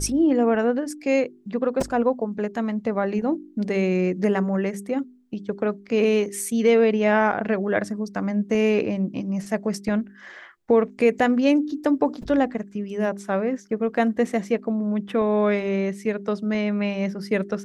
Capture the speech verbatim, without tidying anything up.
Sí, la verdad es que yo creo que es algo completamente válido de, de la molestia y yo creo que sí debería regularse justamente en, en esa cuestión porque también quita un poquito la creatividad, ¿sabes? Yo creo que antes se hacía como mucho eh, ciertos memes o ciertos